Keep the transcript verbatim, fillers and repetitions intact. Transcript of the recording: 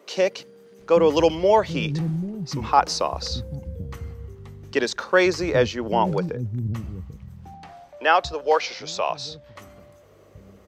kick, go to a little more heat, some hot sauce. Get as crazy as you want with it. Now to the Worcestershire sauce.